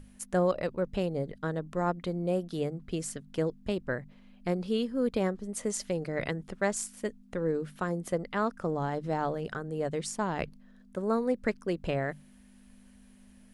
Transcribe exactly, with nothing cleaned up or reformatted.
as though it were painted on a Brobdingnagian piece of gilt paper, and he who dampens his finger and thrusts it through finds an alkali valley on the other side. The lonely prickly pear